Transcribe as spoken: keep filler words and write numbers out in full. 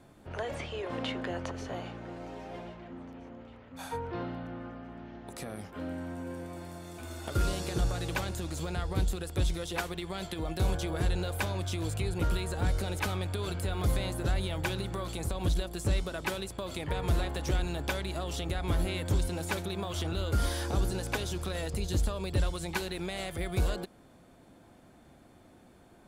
Let's hear what you got to say. Okay. I really ain't got nobody to run to, cause when I run to that special girl, she already run through. I'm done with you, I had enough fun with you. Excuse me, please, the icon is coming through to tell my fans that I am really broken. So much left to say, but I barely spoken about my life that drowned in a dirty ocean. Got my head twisting a circular motion. Look, I was in a special class, teachers told me that I wasn't good at math. Every other